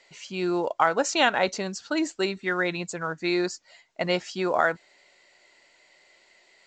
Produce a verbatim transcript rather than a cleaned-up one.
If you are listening on iTunes, please leave your ratings and reviews. And if you are